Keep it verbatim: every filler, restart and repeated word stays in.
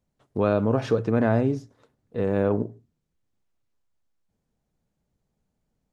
وما اروحش وقت ما انا عايز. آه،